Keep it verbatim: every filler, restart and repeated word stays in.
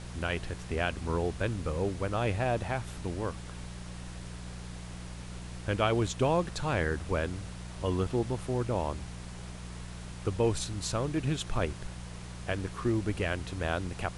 Night at the Admiral Benbow when I had half the work. And I was dog-tired when, a little before dawn, the boatswain sounded his pipe, and the crew began to man the capstan.